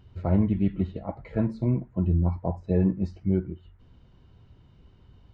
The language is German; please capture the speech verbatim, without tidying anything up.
Feingewebliche Abgrenzung von den Nachbarzellen ist möglich.